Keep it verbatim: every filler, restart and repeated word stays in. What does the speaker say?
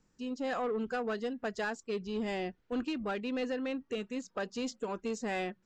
Inch है और उनका वजन पचास केजी है। उनकी बॉडी मेजरमेंट तैंतीस, पच्चीस, चौंतीस है।